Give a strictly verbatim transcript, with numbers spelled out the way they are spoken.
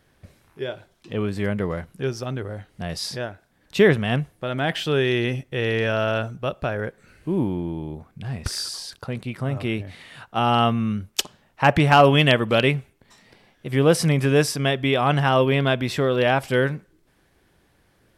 Yeah. It was your underwear. It was underwear. Nice. Yeah. Cheers, man. But I'm actually a uh, butt pirate. Ooh, nice. Clinky, clinky. Oh, okay. Um, happy Halloween, everybody. If you're listening to this, it might be on Halloween, it might be shortly after.